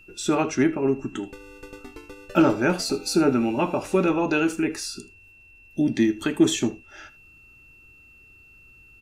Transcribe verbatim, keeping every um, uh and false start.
sera tué par le couteau. A l'inverse, cela demandera parfois d'avoir des réflexes, ou des précautions.